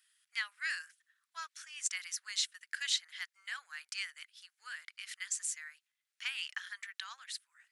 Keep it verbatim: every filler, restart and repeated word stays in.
Now Ruth, while pleased at his wish for the cushion, had no idea that he would, if necessary, pay a hundred dollars for it.